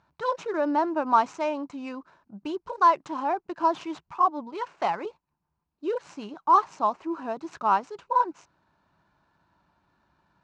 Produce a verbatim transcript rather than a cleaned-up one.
Don't you remember my saying to you, be polite to her because she's probably a fairy? You see, I saw through her disguise at once.